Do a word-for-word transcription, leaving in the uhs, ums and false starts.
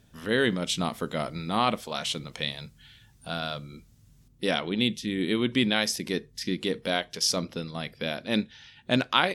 very much not forgotten, not a flash in the pan. Um, yeah, we need to, it would be nice to get, to get back to something like that. And, and I,